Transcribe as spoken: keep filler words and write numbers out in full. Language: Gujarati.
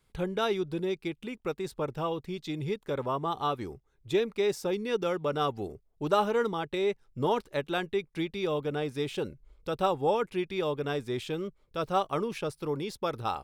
ઠંડા યુદ્ધને કેટલીક પ્રતિસ્પર્ધાઓથી ચિહ્નિત કરવામાં આવ્યું, જેમ કે સૈન્ય દળ બનાવવું, ઉદાહરણ માટે નોર્થ એટલાન્ટિક ટ્રીટી ઓર્ગેનાઇઝેશન તથા વૉર ટ્રીટી ઓર્ગેનાઇઝેશન તથા અણુશસ્ત્રોની સ્પર્ધા.